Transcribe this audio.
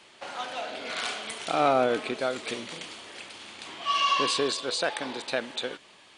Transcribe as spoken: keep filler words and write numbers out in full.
Okie dokie. This is the second attempt at